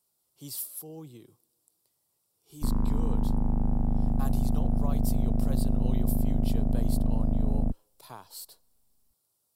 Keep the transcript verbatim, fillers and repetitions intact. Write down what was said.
He's for you. He's good. And he's not writing your present or your future based on your past.